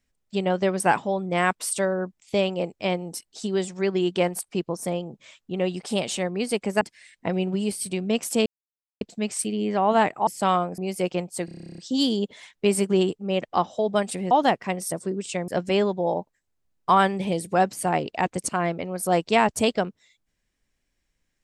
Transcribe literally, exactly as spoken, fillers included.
you know, there was that whole Napster thing, and, and he was really against people saying, you know, you can't share music. Cause that, I mean, we used to do mixtapes, mix C Ds, all that, all songs, music. And so he basically made a whole bunch of his, all that kind of stuff we would share available on his website at the time, and was like, yeah, take them.